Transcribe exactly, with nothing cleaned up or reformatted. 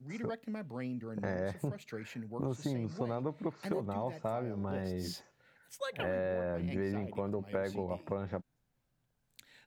redirecting my brain during moments of frustration works the same way. Não sou nada profissional, sabe? Mas é, de vez em quando eu pego a prancha.